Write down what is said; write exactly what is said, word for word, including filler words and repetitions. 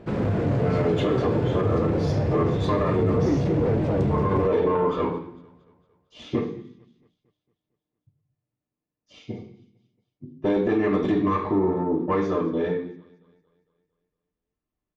صار علينا بس مرة رأينا وخلق الدنيا مدريد معكو بايظة ولا ايه؟